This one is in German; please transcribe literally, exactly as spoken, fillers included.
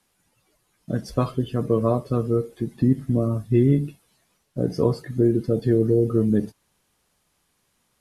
Als fachlicher Berater wirkte Dietmar Heeg als ausgebildeter Theologe mit.